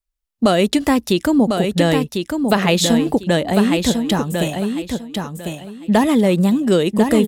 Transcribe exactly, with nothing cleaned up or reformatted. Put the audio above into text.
Bởi chúng ta chỉ có một Bởi cuộc đời có một và hãy sống cuộc đời ấy thật trọn vẹn. Đó là lời nhắn gửi của cây